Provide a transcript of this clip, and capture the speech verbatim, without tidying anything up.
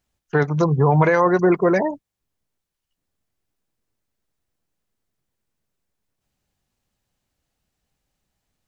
फिर तो तुम झूम रहे होगे बिल्कुल है।